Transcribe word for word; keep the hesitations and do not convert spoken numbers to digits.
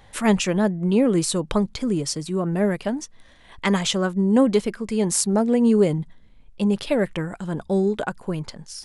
French are not nearly so punctilious as you Americans, and I shall have no difficulty in smuggling you in, in the character of an old acquaintance."